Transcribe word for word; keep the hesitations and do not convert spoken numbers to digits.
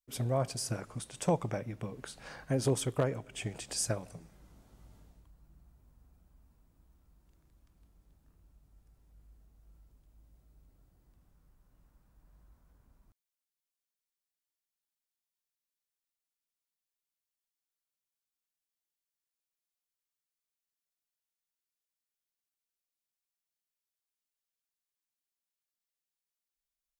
and writers' circles to talk about your books, and it's also a great opportunity to sell them.